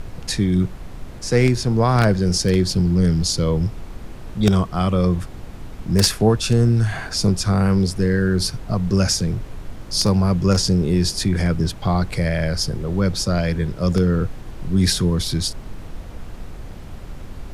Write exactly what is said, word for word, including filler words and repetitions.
to save some lives and save some limbs. So, you know, out of misfortune, sometimes there's a blessing. So my blessing is to have this podcast and the website and other resources